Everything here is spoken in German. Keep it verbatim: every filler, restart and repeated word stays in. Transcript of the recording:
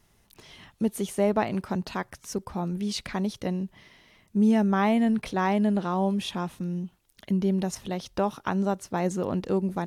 mit sich selber in Kontakt zu kommen. Wie kann ich denn mir meinen kleinen Raum schaffen, in dem das vielleicht doch ansatzweise und irgendwann